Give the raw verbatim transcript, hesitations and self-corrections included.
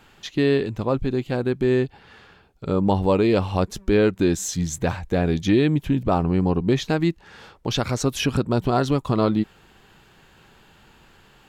که انتقال پیدا کرده به ماهواره هاتبرد سیزده درجه. میتونید برنامه ما رو بشنوید. مشخصاتش رو خدمتتون عرض می‌کنم. کانالی